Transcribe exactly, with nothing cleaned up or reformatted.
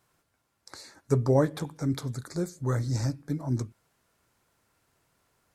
The boy took them to the cliff where he had been on the